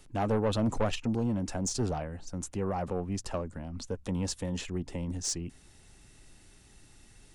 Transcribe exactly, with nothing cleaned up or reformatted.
Now there was unquestionably an intense desire, since the arrival of these telegrams, that Phineas Finn should retain his seat.